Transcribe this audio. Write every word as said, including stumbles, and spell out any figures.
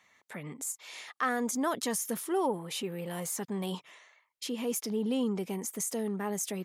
Prince. And not just the floor, she realised suddenly. She hastily leaned against the stone balustrade